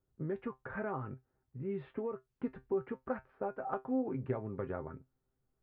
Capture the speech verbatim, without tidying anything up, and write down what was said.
مےٚ چھُ کھران زِ یہِ سٹور کِتھ پٲٹھۍ چھُ پرٛٮ۪تھ ساتہٕ اکوے گٮ۪وُن بجاوان